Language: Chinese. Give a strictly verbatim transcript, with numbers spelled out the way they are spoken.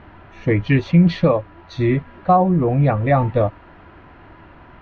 水质清澈及高溶氧量的